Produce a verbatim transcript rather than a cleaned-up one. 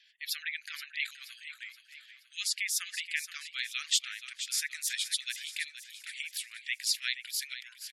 If somebody can come and take over the whole day, worst case, somebody can come by lunchtime to the second session so that he can heat through and take his flight to Singapore.